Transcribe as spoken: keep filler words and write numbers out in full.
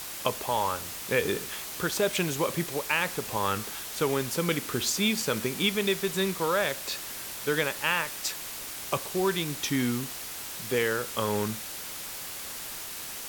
upon. Perception is what people act upon. So when somebody perceives something, even if it's incorrect, they're going to act according to their own